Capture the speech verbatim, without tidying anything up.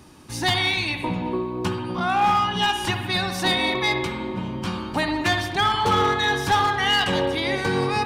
Safe, oh yes, you feel safe when there's no one else on earth but you.